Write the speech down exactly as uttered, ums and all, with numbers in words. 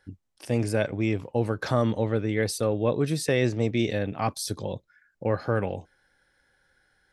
things that we've overcome over the years. So what would you say is maybe an obstacle or hurdle?